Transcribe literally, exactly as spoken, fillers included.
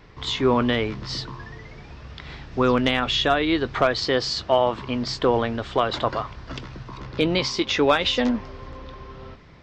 your needs. We will now show you the process of installing the flow stopper. In this situation,